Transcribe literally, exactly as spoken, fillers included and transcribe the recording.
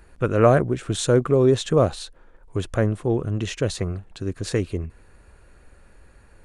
but the light which was so glorious to us was painful and distressing to the Kosekin.